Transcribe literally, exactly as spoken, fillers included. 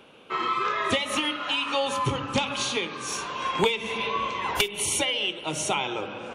Desert Eagles Productions with Insane Asylum.